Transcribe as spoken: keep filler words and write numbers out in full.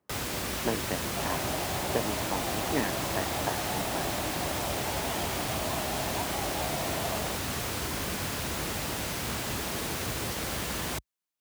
ในแต่ละชั้นจะมีความงดงามแตกต่างกันไป